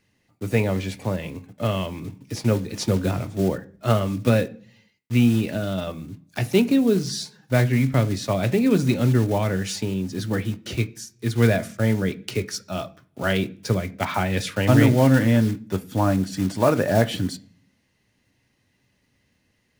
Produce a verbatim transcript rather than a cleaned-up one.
the thing I was just playing. Um, it's no, it's no God of War. Um, but the, um, I think it was, Vactor, you probably saw, I think it was the underwater scenes is where he kicks, is where that frame rate kicks up, right? To like the highest frame underwater rate. Underwater and the flying scenes. A lot of the actions.